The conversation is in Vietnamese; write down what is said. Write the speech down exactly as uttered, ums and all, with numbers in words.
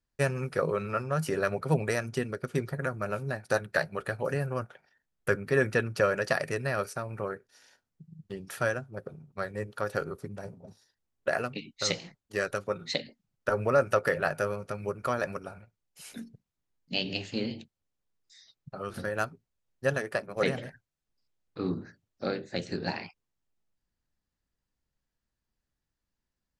đen kiểu nó nó chỉ là một cái vùng đen trên mấy cái phim khác đâu, mà nó là toàn cảnh một cái hố đen luôn, từng cái đường chân trời nó chạy thế nào, xong rồi nhìn phê lắm, mày mày nên coi thử phim đấy, đã lắm. Thì tao, sẽ giờ tao muốn sẽ tao muốn lần tao kể lại, tao tao muốn coi lại một lần. nghe nghe phê đấy. Ừ, phê lắm, nhất là cái cảnh của hố đen Phải, đấy. ừ, thôi phải thử lại.